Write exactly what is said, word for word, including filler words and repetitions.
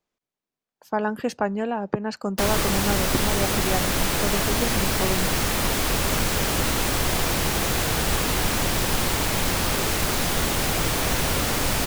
Falange Española apenas contaba con una docena de afiliados, todos ellos muy jóvenes.